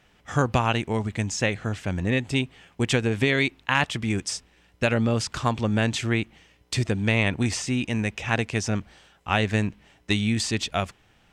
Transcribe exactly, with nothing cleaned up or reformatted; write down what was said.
her body, or we can say her femininity, which are the very attributes that are most complementary to the man. We see in the Catechism, Ivan, the usage of